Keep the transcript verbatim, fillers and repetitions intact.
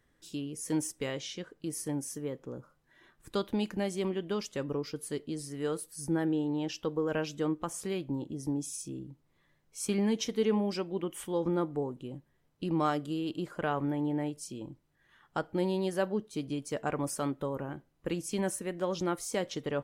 сын спящих и сын светлых. В тот миг на землю дождь обрушится из звезд, знамение, что был рожден последний из мессий. Сильны четыре мужа будут словно боги, и магии их равной не найти. Отныне не забудьте, дети Армасантора, прийти на свет должна вся четырех